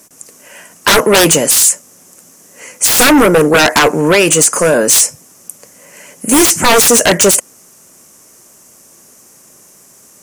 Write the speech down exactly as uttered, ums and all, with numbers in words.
Outrageous. Some women wear outrageous clothes. These prices are just